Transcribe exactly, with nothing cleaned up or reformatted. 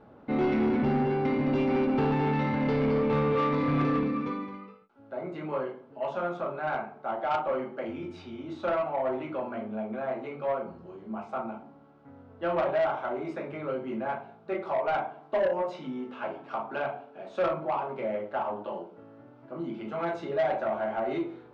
弟兄姊妹，我相信咧，大家對彼此相愛呢個命令咧，應該唔會陌生啦。因為咧喺聖經裏邊咧，的確咧多次提及咧誒相關嘅教導。咁而其中一次咧就係喺